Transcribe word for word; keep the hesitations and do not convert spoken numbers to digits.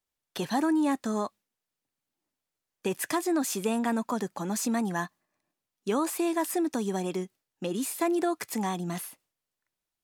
ケファロニア島。手つかずの自然が残るこの島には、妖精が住むと言われるメリッサニ洞窟があります。